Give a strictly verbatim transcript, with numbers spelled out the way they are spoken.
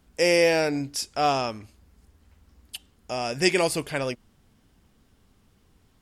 And um, uh, they can also kind of like